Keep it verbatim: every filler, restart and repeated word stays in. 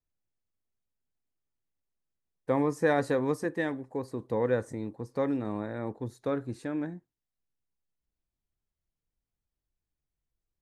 Então você acha, você tem algum consultório assim? Um consultório não, é um consultório que chama, é?